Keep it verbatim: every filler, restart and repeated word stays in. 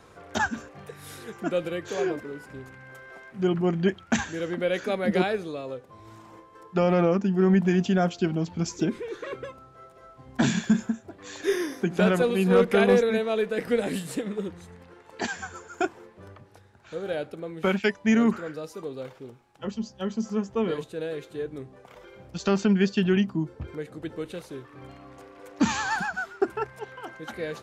Dát reklama prostě. Billboardy. My robíme reklamy jak hajzl, ale. No, no, no, teď budou mít největší návštěvnost prostě. Teď za celou svou kariéru nemali takovou návštěvnost. Dobré, já to mám už... Perfektný ruch. To mám za sebou za chvíli. Já už jsem, já už jsem se zastavil. Ještě ne, ještě jednu. Dostal jsem dvě stě dělíků. Můžeš koupit počasí. Počkej, já